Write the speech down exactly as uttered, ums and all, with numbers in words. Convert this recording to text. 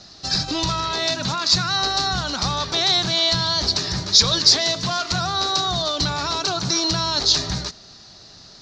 মায়ের ভাষণ হবে রে আজ, চলছে